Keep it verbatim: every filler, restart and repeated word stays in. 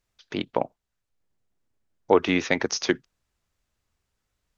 people? Or do you think it's too